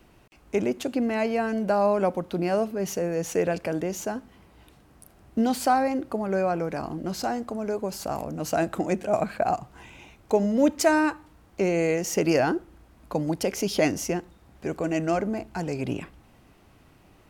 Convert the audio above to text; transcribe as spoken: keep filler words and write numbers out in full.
El hecho que me hayan dado la oportunidad dos veces de ser alcaldesa, no saben cómo lo he valorado, no saben cómo lo he gozado, no saben cómo he trabajado. Con mucha eh, seriedad, con mucha exigencia, pero con enorme alegría.